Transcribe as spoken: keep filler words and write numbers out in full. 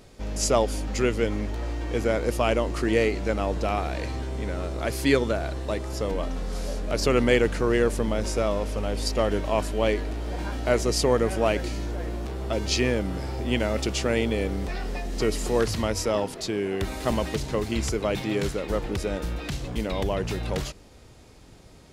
self-driven is that if I don't create, then I'll die. You know, I feel that. Like, so uh, I sort of made a career for myself, and I've started Off-White as a sort of like a gym, you know, to train in, to force myself to come up with cohesive ideas that represent, you know, a larger culture.